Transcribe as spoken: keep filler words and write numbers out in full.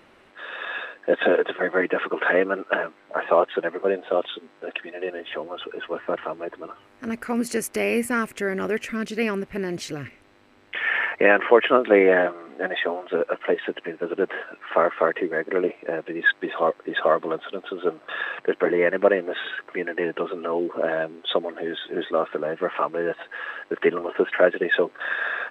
it's a it's a very very difficult time, and um, our thoughts and everybody's thoughts and the community and Sean is, is with that family at the minute. And it comes just days after another tragedy on the peninsula. Yeah, unfortunately, um, Inishowen's a, a place that's been visited far far too regularly uh, by these these, hor- these horrible incidences, and there's barely anybody in this community that doesn't know um, someone who's who's lost their life or a family that's that's dealing with this tragedy. So